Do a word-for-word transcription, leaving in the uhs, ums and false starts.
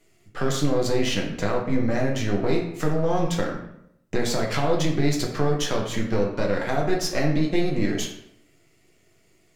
Personalization to help you manage your weight for the long term. Their psychology-based approach helps you build better habits and behaviors.